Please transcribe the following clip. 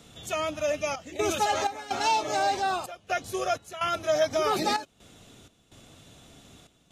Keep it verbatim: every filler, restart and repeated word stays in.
चांद रहेगा, हिंदुस्तान रहेगा, जब तक सूरज चांद रहेगा।